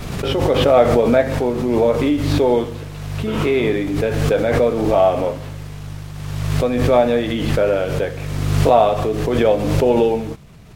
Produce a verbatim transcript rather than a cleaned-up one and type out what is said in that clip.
Sokaságban megfordulva így szólt, ki érintette meg a ruhámat? Tanítványai így feleltek, látod, hogyan tolong